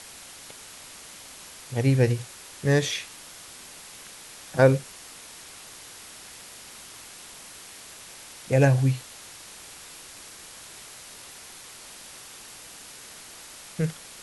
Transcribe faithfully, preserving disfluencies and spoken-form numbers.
غريبة دي. ماشي. حلو. يا لهوي.